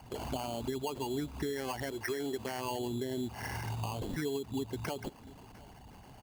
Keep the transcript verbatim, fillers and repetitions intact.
Uh, there was a leak there I had to drain the barrel and then uh, seal it with the tuck